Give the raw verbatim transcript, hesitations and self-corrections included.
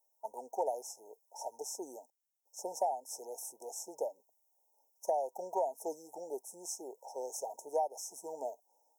广东过来时很不适应，身上起了许多湿疹。在公馆做义工的居士和想出家的师兄们